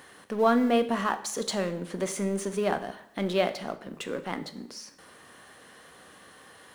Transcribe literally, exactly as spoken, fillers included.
The one may perhaps atone for the sins of the other, and yet help him to repentance.